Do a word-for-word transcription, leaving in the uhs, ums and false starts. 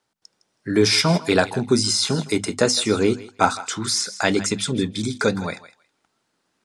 Le chant et la composition étaient assurés par tous à l'exception de Billy Conway.